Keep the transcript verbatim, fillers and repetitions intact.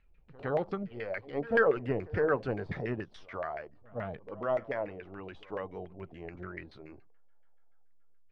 Carrollton? Yeah, and Carroll, again, Carrollton has hit its stride. Right. But Broward County has really struggled with the injuries, and